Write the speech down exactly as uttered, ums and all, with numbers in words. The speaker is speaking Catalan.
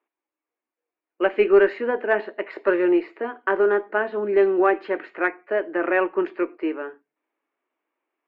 La figuració de traç expressionista ha donat pas a un llenguatge abstracte d'arrel constructiva.